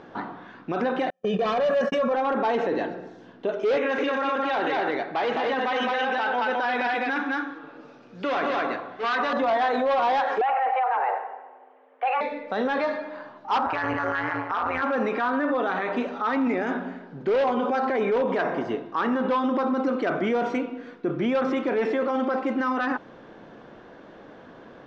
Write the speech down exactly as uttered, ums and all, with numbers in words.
मतलब क्या ग्यारह रेशियो बराबर बाईस हजार, तो एक रेशियो बराबर क्या आ जाएगा बाईस हजार, बाईस हजार काटोगे तो आएगा कितना दो हजार, दो हजार जो आया वो आया एक रेशियो का वैल्यू, ठीक है समझ में आ गया। अब क्या निकालना है, अब यहाँ पर निकालने बोल रहा है कि अन्य दो अनुपात का योग ज्ञात कीजिए। अन्य दो अनुपात मतलब क्या, बी और सी, तो बी और सी के रेशियो का अनुपात कितना हो रहा है